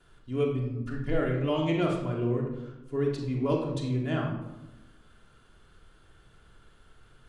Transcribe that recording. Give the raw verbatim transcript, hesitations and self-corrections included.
You have been preparing long enough, my lord, for it to be welcome to you now.